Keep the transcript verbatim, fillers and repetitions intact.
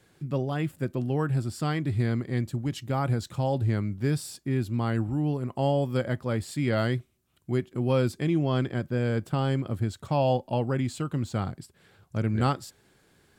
the life that the Lord has assigned to him and to which God has called him. This is my rule in all the ecclesiae, which was anyone at the time of his call already circumcised. Let him yeah. not